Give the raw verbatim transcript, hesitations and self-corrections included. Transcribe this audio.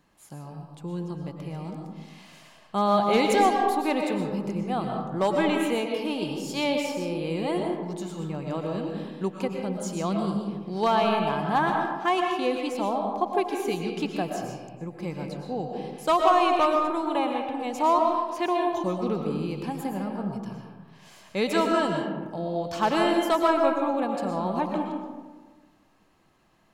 좋은 선배 태연. 어, 엘지업 소개를 좀 해드리면 러블리즈의 K, 씨엘씨의 예은, 우주소녀 여름, 로켓펀치 연희, 우아의 나나, 하이키의 휘서, 퍼플키스의 유키까지 이렇게 해가지고 서바이벌 프로그램을 통해서 새로운 걸그룹이 탄생을 한 겁니다. 엘지업은 어, 다른 서바이벌 프로그램처럼 활동